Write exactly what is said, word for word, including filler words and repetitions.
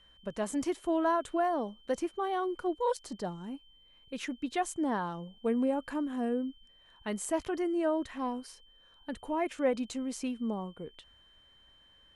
But doesn't it fall out well that if my uncle was to die, it should be just now, when we are come home, and settled in the old house, and quite ready to receive Margaret?